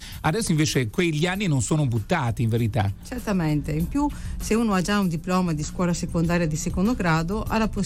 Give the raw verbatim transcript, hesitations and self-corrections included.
Adesso invece quegli anni non sono buttati in verità. Certamente, in più se uno ha già un diploma di scuola secondaria di secondo grado ha la possibilità